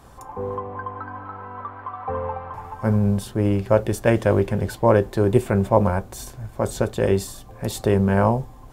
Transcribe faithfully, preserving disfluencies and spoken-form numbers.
Once we got this data, we can export it to different formats, for such as H T M L,